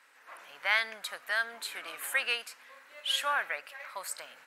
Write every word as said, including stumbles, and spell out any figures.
He then took them to the frigate Shoreditch Hosting.